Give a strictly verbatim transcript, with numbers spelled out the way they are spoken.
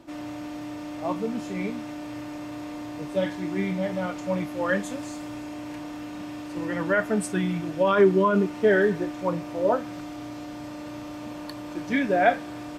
of the machine. It's actually reading right now at twenty-four inches. So we're going to reference the Y one carriage at twenty-four. To do that,